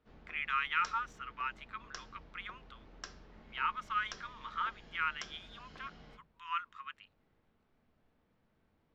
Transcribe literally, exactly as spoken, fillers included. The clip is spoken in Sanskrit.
क्रीडायाः सर्वाधिकं लोकप्रियं तु व्यावसायिकं महाविद्यालयीयं च फुट्बाल् भवति।